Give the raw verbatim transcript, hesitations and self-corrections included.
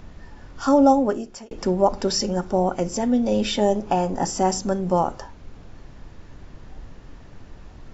How long will it take to walk to Singapore Examinations and Assessment Board?